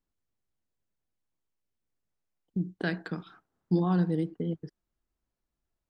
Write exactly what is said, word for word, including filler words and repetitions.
D'accord. Moi, la vérité.